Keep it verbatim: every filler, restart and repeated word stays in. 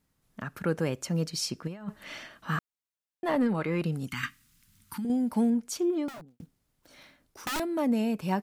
앞으로도 애청해 주시고요. 아, 나는 월요일입니다. 공공칠육 구 년 만에 대학